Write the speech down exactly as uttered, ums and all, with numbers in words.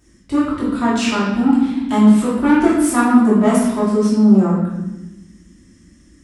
took to kite shopping, and frequented some of the best hotels in New York.